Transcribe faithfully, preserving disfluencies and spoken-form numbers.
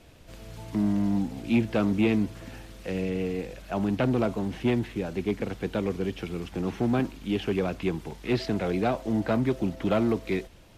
mm, ir también eh, aumentando la conciencia de que hay que respetar los derechos de los que no fuman, y eso lleva tiempo. Es en realidad un cambio cultural lo que